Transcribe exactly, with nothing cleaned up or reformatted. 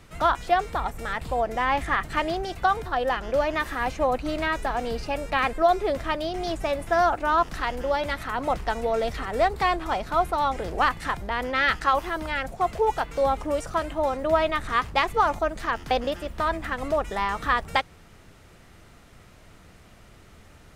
ก็เชื่อมต่อสมาร์ทโฟนได้ค่ะคันนี้มีกล้องถอยหลังด้วยนะคะโชว์ที่หน้าจอนี้เช่นกันรวมถึงคันนี้มีเซ็นเซอร์รอบคันด้วยนะคะหมดกังวลเลยค่ะเรื่องการถอยเข้าซองหรือว่าขับด้านหน้าเขาทำงานควบคู่กับตัว Cruise Control ด้วยนะคะแดชบอร์ดคนขับเป็นดิจิตอลทั้งหมดแล้วค่ะแต่